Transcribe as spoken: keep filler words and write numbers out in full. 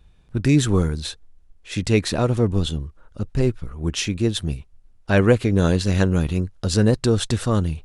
With these words, she takes out of her bosom a paper which she gives me. I recognize the handwriting as Annetto Stefani.